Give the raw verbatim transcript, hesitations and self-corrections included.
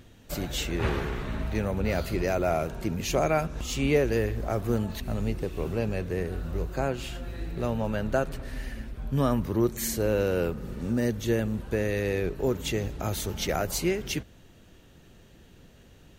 Din România, filiala Timișoara, și ele având anumite probleme de blocaj, la un moment dat nu am vrut să mergem pe orice asociație, ci